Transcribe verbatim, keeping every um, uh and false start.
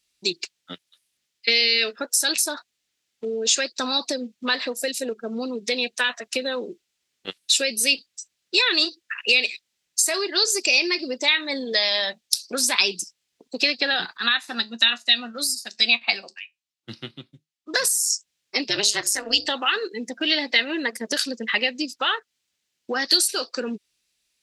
ليك. إيه وحط صلصة وشوية طماطم ملح وفلفل وكمون والدنيا بتاعتك كده وشوية زيت. يعني يعني سوي الرز كأنك بتعمل رز عادي. انت كده كده انا عارفة انك بتعرف تعمل رز فالدنيا حلوة بس انت مش هتسويه طبعا. انت كل اللي هتعمله انك هتخلط الحاجات دي في بعض وهتسلق الكرنب.